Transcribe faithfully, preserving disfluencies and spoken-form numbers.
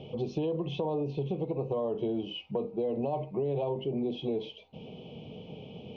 Disabled some of the certificate authorities, but they're not greyed out in this list.